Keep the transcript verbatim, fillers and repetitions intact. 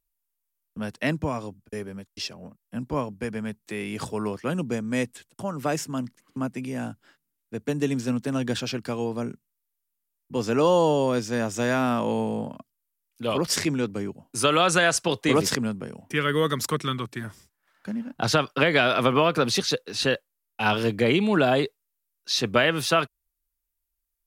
זאת אומרת, אין פה הרבה באמת כישרון, אין פה הרבה באמת יכולות, לא היינו באמת, נכון, וייסמן כמעט הגיע, ופנדלים זה נותן הרגשה של קרוב, אבל בוא, זה לא איזה הזיה, או... לא. לא צריכים להיות ביורו. זו לא הזיה ספורטיבית. לא צריכים להיות ביורו. תהיה רגוע, גם סקוטלנד לא תהיה. כנראה. עכשיו, רגע, אבל בואו רק להמשיך, שהרגעים אולי, שבהם אפשר